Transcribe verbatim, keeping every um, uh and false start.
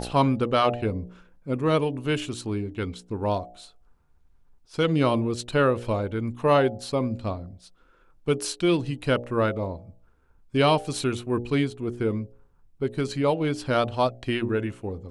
Insects hummed about him and rattled viciously against the rocks. Semyon was terrified and cried sometimes, but still he kept right on. The officers were pleased with him because he always had hot tea ready for them.